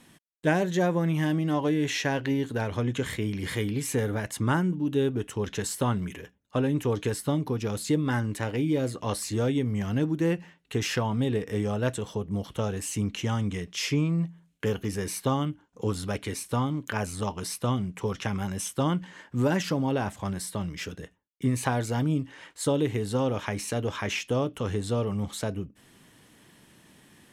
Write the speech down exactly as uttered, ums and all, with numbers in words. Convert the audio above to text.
در جوانی همین آقای شقیق در حالی که خیلی خیلی ثروتمند بوده به ترکستان میره. حالا این ترکستان کجاست؟ یه منطقه‌ای از آسیای میانه بوده که شامل ایالت خودمختار سینکیانگ چین، قرقیزستان، ازبکستان، قزاقستان، ترکمنستان و شمال افغانستان می شده. این سرزمین سال هزار و هشتصد و هشتاد تا هزار و نهصد